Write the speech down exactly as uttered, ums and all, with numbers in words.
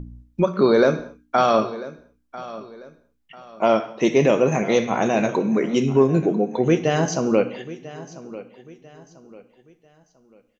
Mắc cười lắm. ờ ờ thì cái đợt đó thằng em Hải là nó cũng bị dính vướng cái vụ một Covid đó, xong rồi